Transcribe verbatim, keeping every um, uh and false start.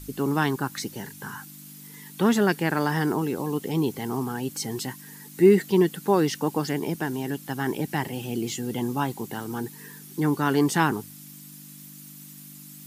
Vitun vain kaksi kertaa. Toisella kerralla hän oli ollut eniten oma itsensä, pyyhkinyt pois koko sen epämiellyttävän epärehellisyyden vaikutelman, jonka olin saanut